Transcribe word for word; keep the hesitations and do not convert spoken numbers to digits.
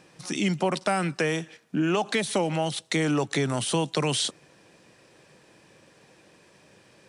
Es importante lo que somos que lo que nosotros